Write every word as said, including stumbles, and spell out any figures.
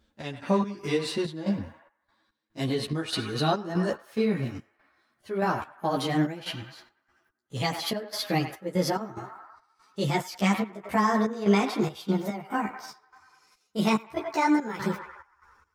and holy is his name, and his mercy is on them that fear him throughout all generations. He hath showed strength with his arm. He hath scattered the proud in the imagination of their hearts. He hath put down the mighty